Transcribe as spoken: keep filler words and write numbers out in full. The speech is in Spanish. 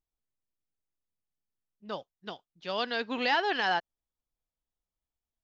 No, no, yo no he googleado nada.